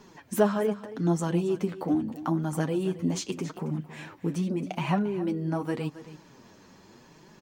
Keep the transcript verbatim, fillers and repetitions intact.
ظهرت نظرية الكون أو نظرية نشأة الكون، ودي من أهم النظريات